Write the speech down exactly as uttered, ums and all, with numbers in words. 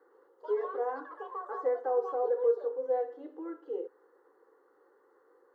Que é pra acertar o sal depois que eu puser aqui, por quê?